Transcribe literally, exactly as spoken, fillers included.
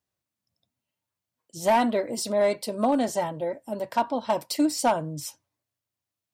Zander is married to Mona Zander and the couple have two sons.